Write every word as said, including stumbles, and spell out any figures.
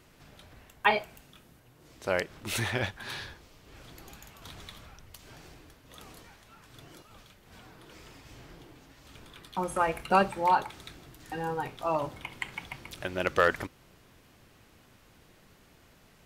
I... Sorry. I was like, dodge what? And I'm like, oh. And then a bird comes.